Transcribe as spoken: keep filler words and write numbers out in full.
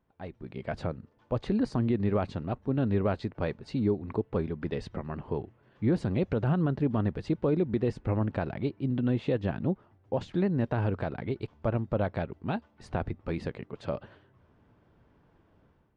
आइपुगेका छन्। पछिल्लो संघीय निर्वाचनमा पुनः निर्वाचित भएपछि यो उनको पहिलो विदेश भ्रमण हो। यो सँगै प्रधानमन्त्री बनेपछि पहिलो विदेश भ्रमणका लागि इन्डोनेसिया जानु अस्ट्रेलियन नेताहरूका लागि एक परम्पराका रूपमा स्थापित भइसकेको छ।